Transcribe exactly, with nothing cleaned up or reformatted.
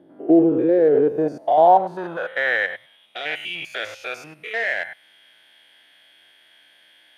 Over there with his arms in the air, and he just doesn't care.